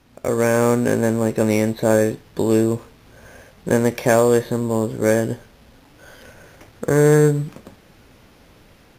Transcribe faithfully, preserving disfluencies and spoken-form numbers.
around, and then like on the inside blue. And then the Callaway symbol is red. And